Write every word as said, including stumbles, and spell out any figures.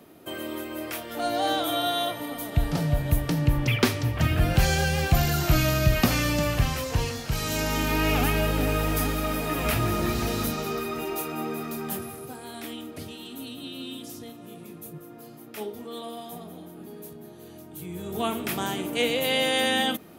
You are my everything.